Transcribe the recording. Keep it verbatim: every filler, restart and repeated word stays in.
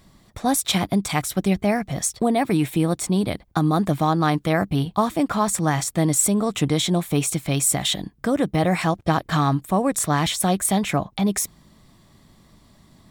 Plus, chat and text with your therapist whenever you feel it's needed. A month of online therapy often costs less than a single traditional face-to-face session. Go to betterhelp.com forward slash psych central and experience